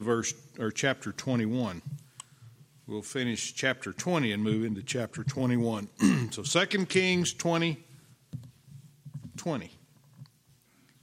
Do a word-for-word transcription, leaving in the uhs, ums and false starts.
verse or chapter twenty-one. We'll finish chapter twenty and move into chapter twenty-one. So Second Kings twenty, twenty.